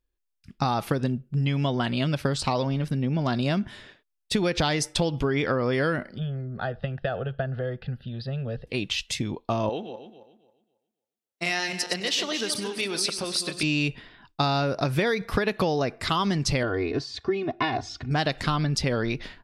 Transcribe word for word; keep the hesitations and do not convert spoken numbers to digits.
uh, for the new millennium, the first Halloween of the new millennium. To which I told Brie earlier, mm, I think that would have been very confusing with H two O. And initially, this movie was supposed to be uh, a very critical, like, commentary, a Scream-esque meta commentary